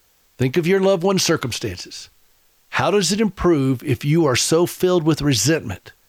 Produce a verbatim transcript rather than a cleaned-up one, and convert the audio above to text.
Think of your loved one's circumstances. How does it improve if you are so filled with resentment